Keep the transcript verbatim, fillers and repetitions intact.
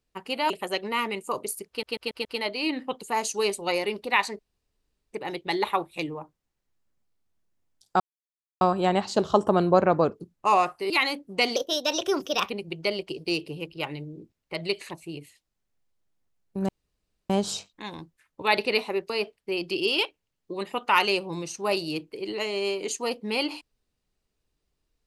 كده خزجناها من فوق بالسكينه دي، نحط فيها شويه صغيرين كده عشان تبقى متملحه وحلوه. اه يعني احشي الخلطة من بره برضو. اه ت- يعني تدلك دلكيهم كده كأنك بتدلك ايديك هيك، يعني تدليك خفيف. ماشي. مم. وبعد كده يا حبيبي شويه دقيق، ونحط عليهم شويه ال- شويه ملح